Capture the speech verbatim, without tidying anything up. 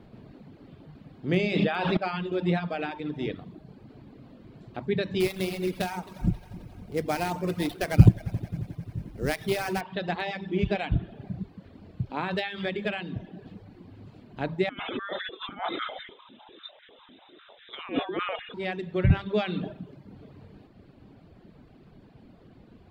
මේ ජාතික ආණ්ඩුව දිහා බලාගෙන තියෙනවා. අපිට තියෙන ඒ නිසා ඒ බලාපොරොත්තු ඉෂ්ට කරගන්න. රැකියා ලක්ෂ දහයක් බිහි කරන්න. ආදායම් වැඩි කරන්න. අධ්‍යාපන ගොඩනංගුවන්න.